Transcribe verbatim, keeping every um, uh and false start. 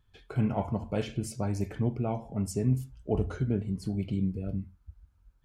Können auch noch beispielsweise Knoblauch und Senf oder Kümmel hinzugegeben werden.